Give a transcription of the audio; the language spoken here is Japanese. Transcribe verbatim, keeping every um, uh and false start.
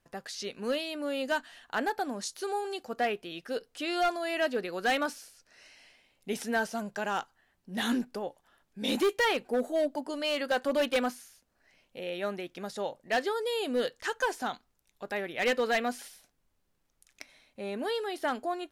私、むいむいがあなたの質問に答えていく キューアンドエー ラジオでございます。リスナーさんから、なんと、めでたいご報告メールが届いています。えー、読んでいきましょう。ラジオネーム、たかさん。お便りありがとうございます。えー、むいむいさん、こんに